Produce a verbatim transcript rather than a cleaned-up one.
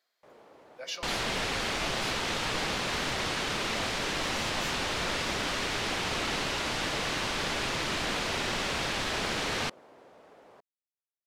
La chance.